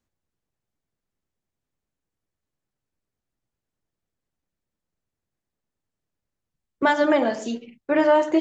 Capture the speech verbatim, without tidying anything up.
Más o menos, sí. Pero sabes que